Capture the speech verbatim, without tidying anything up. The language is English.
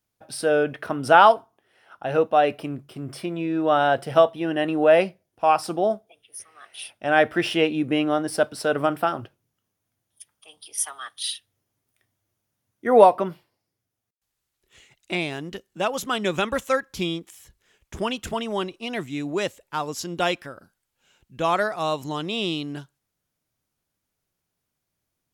episode comes out. I hope I can continue uh, to help you in any way possible. Thank you so much. And I appreciate you being on this episode of Unfound. Thank you so much. You're welcome. And that was my November thirteenth, twenty twenty-one interview with Allison Diker, daughter of Lonene